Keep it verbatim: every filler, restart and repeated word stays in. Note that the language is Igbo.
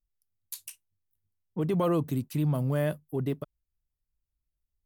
ụdị gbara okirikiri ma nwee ụdị